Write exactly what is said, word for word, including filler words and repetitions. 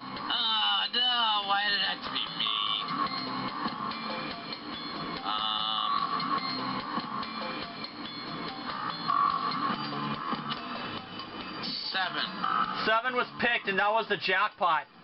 Oh, no, why did it have to be me? Um... Seven. Seven was picked, and that was the jackpot.